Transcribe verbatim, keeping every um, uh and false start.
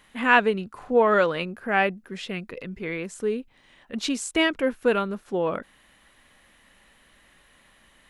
"Have any quarreling," cried Grushenka imperiously, and she stamped her foot on the floor.